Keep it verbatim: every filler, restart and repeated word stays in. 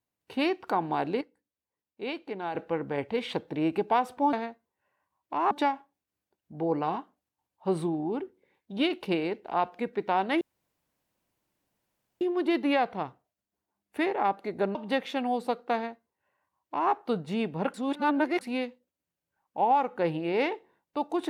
کھیت کا مالک ایک کنارے پر بیٹھے شتریہ کے پاس پہنچا ہے۔ آپ جا بولا، حضور یہ کھیت آپ کے پتا نے مجھے دیا تھا، پھر آپ کے گنوں آبجیکشن ہو سکتا ہے، آپ تو جی بھر سوچنا لگے اور کہیے تو کچھ